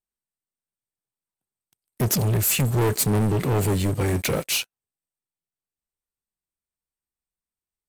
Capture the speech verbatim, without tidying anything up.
It's only a few words mumbled over you by a judge.